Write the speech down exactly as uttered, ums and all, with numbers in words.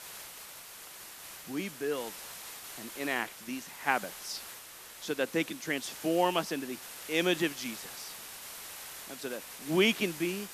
We build and enact these habits so that they can transform us into the image of Jesus. And so that we can be